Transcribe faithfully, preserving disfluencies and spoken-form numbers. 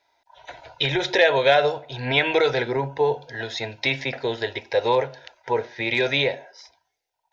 Ilustre abogado y miembro del grupo Los Científicos del dictador Porfirio Díaz.